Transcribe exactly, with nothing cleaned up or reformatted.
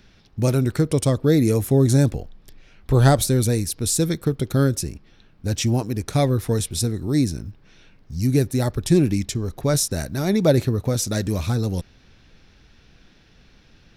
but under Crypto Talk Radio, for example. Perhaps there's a specific cryptocurrency that you want me to cover for a specific reason. You get the opportunity to request that. Now, anybody can request that I do a high level